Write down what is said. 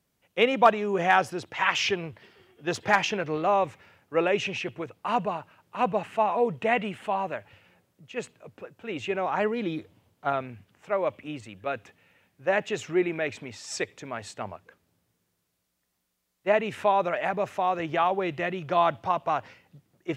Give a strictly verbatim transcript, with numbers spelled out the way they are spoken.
Anybody who has this passion, this passionate love relationship with Abba, Abba, Fa, oh, Daddy, Father, just please, you know, I really um, throw up easy, but that just really makes me sick to my stomach. Daddy, Father, Abba, Father, Yahweh, Daddy, God, Papa. If